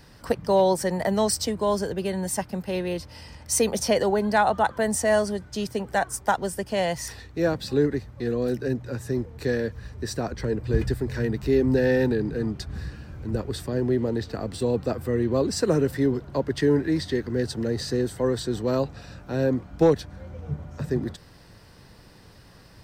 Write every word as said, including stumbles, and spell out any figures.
quick goals, and, and those two goals at the beginning of the second period seemed to take the wind out of Blackburn Sales. Do you think that's that was the case? Yeah, absolutely. You know, and, and I think uh, they started trying to play a different kind of game then, and, and and that was fine. We managed to absorb that very well. They still had a few opportunities. Jacob made some nice saves for us as well, um, but I think we